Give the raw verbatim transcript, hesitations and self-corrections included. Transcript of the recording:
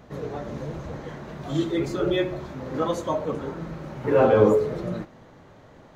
ही एक सर मी जरा स्टॉप करतो.